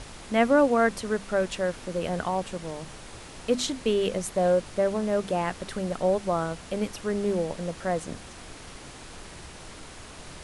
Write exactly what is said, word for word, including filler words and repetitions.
Never a word to reproach her for the unalterable. It should be as though there were no gap between the old love and its renewal in the present.